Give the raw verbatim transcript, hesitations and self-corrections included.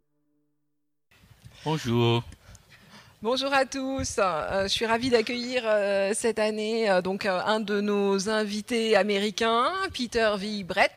Bonjour. Bonjour à tous, euh, je suis ravie d'accueillir euh, cette année euh, donc, euh, un de nos invités américains, Peter V. Brett,